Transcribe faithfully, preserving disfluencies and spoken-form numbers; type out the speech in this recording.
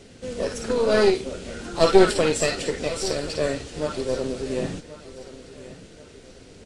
That's cool. I, I'll do a twenty cent trick next turn, so I won't do that on the video.